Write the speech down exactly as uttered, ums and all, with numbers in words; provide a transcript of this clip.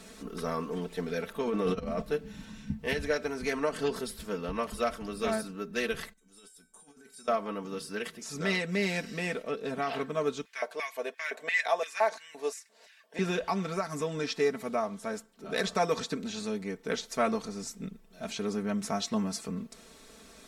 sein ungetein mit der Kurve, noch so warte. Und jetzt geht in das Game noch Hilches zu füllen, noch Sachen, was das ist, der zu davon, aber das ist richtig. Es ist mehr, mehr, mehr, Rav Rabinowitz sucht da klar von der Park, mehr alle Sachen, was viele andere Sachen sollen nicht stehen verdammt. Das heißt, der erste Loch stimmt nicht so geht. Der erste zwei Loch ist es öfter, also wir haben es ein Schlummes von